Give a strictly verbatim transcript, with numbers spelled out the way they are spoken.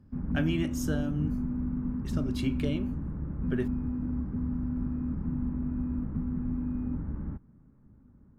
I mean, it's um, it's not a cheap game, but if